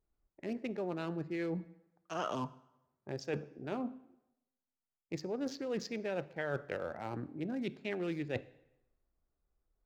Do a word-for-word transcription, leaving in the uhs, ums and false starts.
Anything going on with you? Uh-oh. I said, no. He said, well, this really seemed out of character. Um, you know, you can't really use a